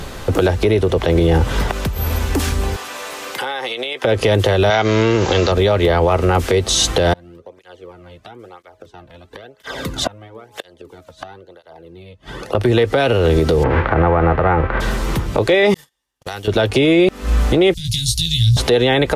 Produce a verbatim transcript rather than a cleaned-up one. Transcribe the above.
Sebelah kiri tutup tangkinya. Nah, ini bagian dalam interior ya, warna beige dan kombinasi warna hitam menambah kesan elegan, kesan mewah, dan juga kesan kendaraan ini lebih lebar gitu karena warna terang. Oke, lanjut lagi. Ini bagian setir ya. Setirnya ini